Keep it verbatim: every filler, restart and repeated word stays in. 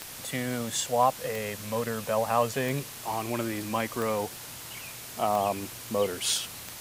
to swap a motor bell housing on one of these micro um, motors.